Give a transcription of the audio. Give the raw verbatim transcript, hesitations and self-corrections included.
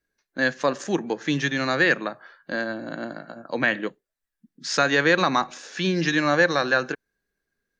eh, fa il furbo, finge di non averla, eh, o meglio, sa di averla ma finge di non averla alle altre